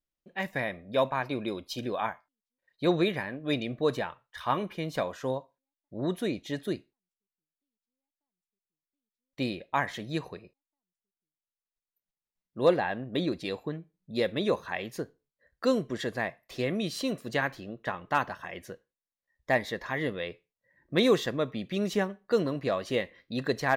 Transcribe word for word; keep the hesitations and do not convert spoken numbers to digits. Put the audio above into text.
F M 一八六六七六二，由维然为您播讲长篇小说《无罪之罪》第二十一回。罗兰没有结婚，也没有孩子，更不是在甜蜜幸福家庭长大的孩子，但是他认为没有什么比冰箱更能表现一个家